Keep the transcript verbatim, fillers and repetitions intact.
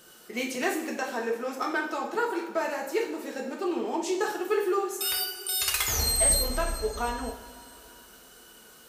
اللي انت لازم تدخل الفلوس اما انتم طراف الكبارات يخدموا في خدمتهم ومش يدخلوا في الفلوس. اسكو نطبقوا قانون